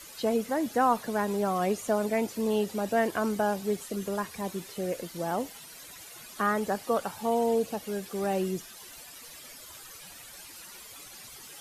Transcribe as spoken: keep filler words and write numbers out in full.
Jade's very dark around the eyes, so I'm going to need my burnt umber with some black added to it as well. And I've got a whole pepper of greys.